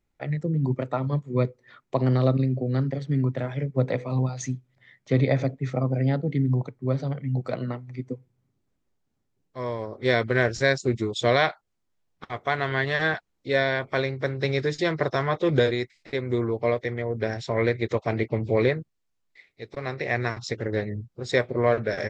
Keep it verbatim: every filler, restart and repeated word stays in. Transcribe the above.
Kan itu minggu pertama buat pengenalan lingkungan, terus minggu terakhir buat evaluasi. Jadi efektif rokernya tuh di minggu kedua sampai minggu keenam gitu. Oh, ya benar, saya setuju. Soalnya apa namanya, ya paling penting itu sih yang pertama tuh dari tim dulu. Kalau timnya udah solid gitu kan dikumpulin, itu nanti enak sih kerjanya. Terus ya perlu ada